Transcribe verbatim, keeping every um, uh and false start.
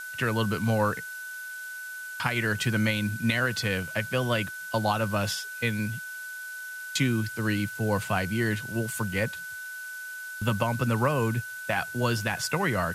a little bit more tighter to the main narrative, I feel like a lot of us in two, three, four, five years will forget the bump in the road that was that story arc.